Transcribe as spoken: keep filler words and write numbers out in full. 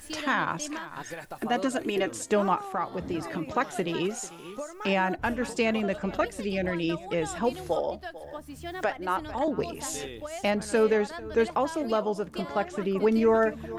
task. That doesn't mean it's still not fraught with these complexities, and understanding the complexity underneath is helpful, but not always. And so there's there's also levels of complexity when you're